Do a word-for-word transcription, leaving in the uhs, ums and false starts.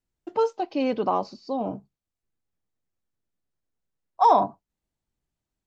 슈퍼스타 K도 나왔었어. 어,